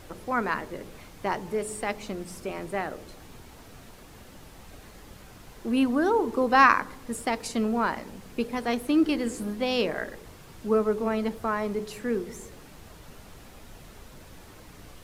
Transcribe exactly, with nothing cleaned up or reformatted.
formatted that this section stands out. We will go back to section one because I think it is there where we're going to find the truth